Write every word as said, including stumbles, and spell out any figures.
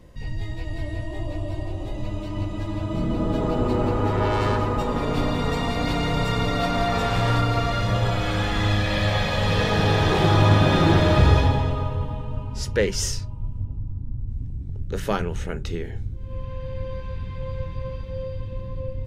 Space. The final frontier.